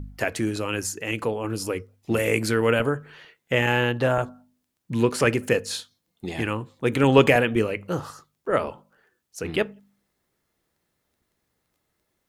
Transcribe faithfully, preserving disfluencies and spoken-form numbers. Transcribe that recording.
tattoos on his ankle, on his like legs or whatever, and uh, looks like it fits. Yeah. You know, like you don't look at it and be like, ugh, bro. It's like, mm. yep.